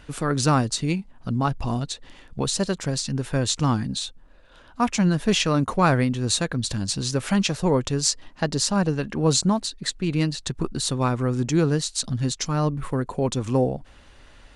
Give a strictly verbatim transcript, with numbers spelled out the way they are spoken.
for anxiety, on my part, was set at rest in the first lines. After an official inquiry into the circumstances, the French authorities had decided that it was not expedient to put the survivor of the duelists on his trial before a court of law.